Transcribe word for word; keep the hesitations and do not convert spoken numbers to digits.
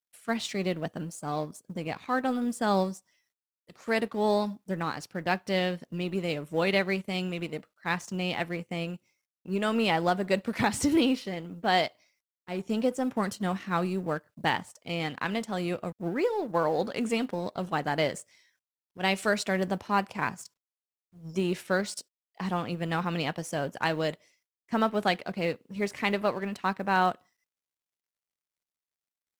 frustrated with themselves. They get hard on themselves, critical, they're not as productive. Maybe they avoid everything. Maybe they procrastinate everything. You know me, I love a good procrastination, but I think it's important to know how you work best. And I'm going to tell you a real world example of why that is. When I first started the podcast, the first, I don't even know how many episodes, I would come up with like, okay, here's kind of what we're going to talk about.